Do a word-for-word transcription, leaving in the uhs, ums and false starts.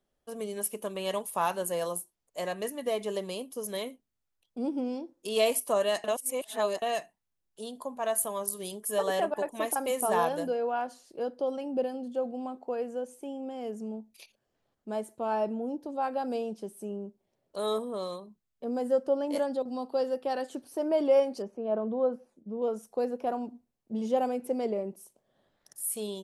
meninas que também eram fadas, aí elas. Era a mesma ideia de elementos, né? Uhum. E a história, nossa, era, em comparação às Winx, ela Sabe que era um agora pouco que você mais tá me falando, pesada. eu acho, eu tô lembrando de alguma coisa assim mesmo. Mas, pá, é muito vagamente, assim. Aham. Eu- mas eu tô É, lembrando de alguma coisa que era, tipo, semelhante, assim. Eram duas, duas coisas que eram ligeiramente semelhantes. sim.